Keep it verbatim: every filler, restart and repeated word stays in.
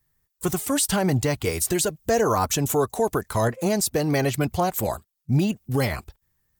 For the first time in decades, there's a better option for a corporate card and spend management platform. Meet Ramp.